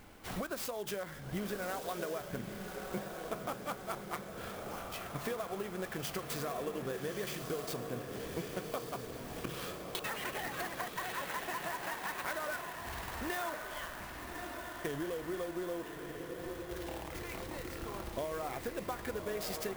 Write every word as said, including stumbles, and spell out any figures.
with a soldier using an Outlander weapon. I feel like we're leaving the constructors out a little bit. Maybe I should build something. I got it! No! Okay, reload, reload, reload. Alright, I think the back of the base is taken